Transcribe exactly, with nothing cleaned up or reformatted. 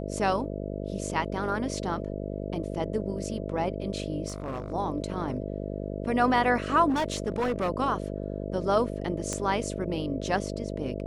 So he sat down on a stump and fed the Woozy bread and cheese for a long time. For no matter how much the boy broke off, the loaf and the slice remained just as big.